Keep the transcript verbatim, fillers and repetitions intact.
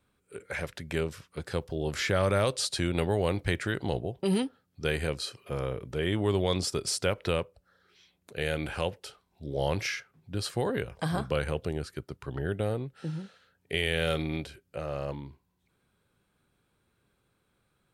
I have to give a couple of shout outs to number one, Patriot Mobile. Mm-hmm. They have, uh, they were the ones that stepped up and helped launch Dysphoria uh-huh. by helping us get the premiere done. Mm-hmm. And, um,